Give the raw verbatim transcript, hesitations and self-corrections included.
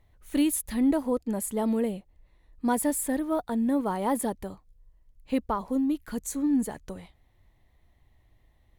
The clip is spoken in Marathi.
फ्रीज थंड होत नसल्यामुळे माझं सर्व अन्न वाया जातं हे पाहून मी खचून जातोय.